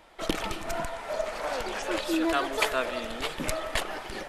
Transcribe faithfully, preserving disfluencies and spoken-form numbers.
Się tam ustawili.